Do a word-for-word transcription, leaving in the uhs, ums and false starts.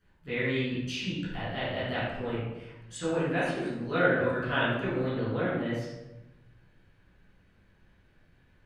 very cheap at at at that point. So what investors learn over time, if they're willing to learn this